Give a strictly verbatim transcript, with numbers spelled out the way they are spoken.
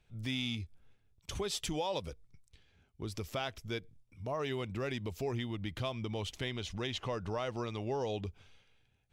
The twist to all of it was the fact that Mario Andretti, before he would become the most famous race car driver in the world,